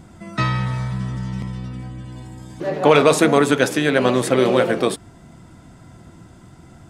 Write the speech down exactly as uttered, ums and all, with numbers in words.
¿Cómo les va? Soy Mauricio Castillo y le mando un saludo muy afectuoso.